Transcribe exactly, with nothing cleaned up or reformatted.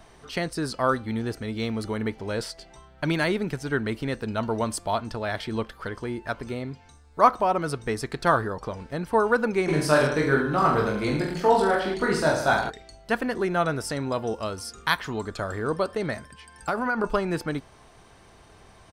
Chances are you knew this minigame was going to make the list. I mean, I even considered making it the number one spot until I actually looked critically at the game. Rock Bottom is a basic Guitar Hero clone, and for a rhythm game inside a bigger non-rhythm game, the controls are actually pretty satisfactory. Definitely not on the same level as actual Guitar Hero, but they manage. I remember playing this mini-